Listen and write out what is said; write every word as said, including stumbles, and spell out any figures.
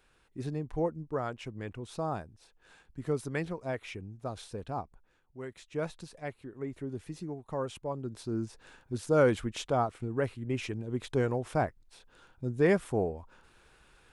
is an important branch of mental science, because the mental action thus set up works just as accurately through the physical correspondences as those which start from the recognition of external facts, and therefore